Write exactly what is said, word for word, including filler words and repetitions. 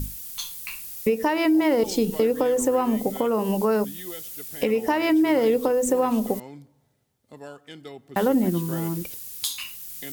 Ebika by'emmere ki ebikozesebwa mu kukola omugoyo? Ebika by'emmere ebikozesebwa mu kukola ne lumonde.